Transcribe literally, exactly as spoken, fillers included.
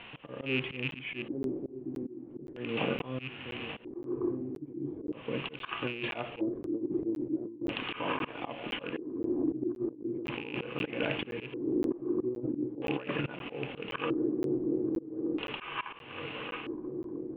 our other T N T sheet, bring that on, stuff like this, and half one, falling off the target, a little bit when they get activated, right in that hole, so it's